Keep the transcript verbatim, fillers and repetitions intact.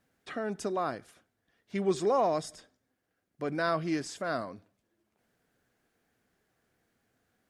turned to life. He was lost, but now he is found.